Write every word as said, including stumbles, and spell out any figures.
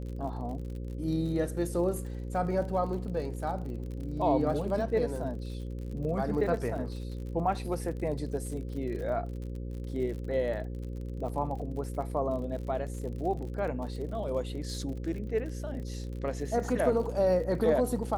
Uhum. E as pessoas sabem atuar muito bem, sabe? E oh, eu acho que vale a pena. Muito vale interessante. Muito a pena. Por mais que você tenha dito assim que, que é, da forma como você tá falando, né, parece ser bobo, cara, eu não achei não, eu achei super interessante, pra ser sincero. É porque, tipo, eu não, é, é porque é. eu não consigo